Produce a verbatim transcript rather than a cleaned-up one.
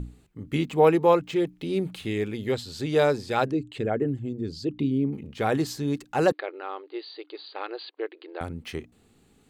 بیچ والی بال چھِ ٹیٖم کھیل یوٚس زٕ یا زیادٕ کھلاڑٮ۪ن ہٕنٛدۍ زٕ ٹیٖم جالہِ سۭتۍ الگ کرنہٕ آمتِس أکِس صحنَس پٮ۪ٹھ گِنٛدان چھِ۔